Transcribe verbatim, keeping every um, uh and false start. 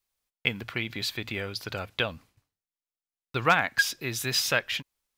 in the previous videos that I've done. The racks is this section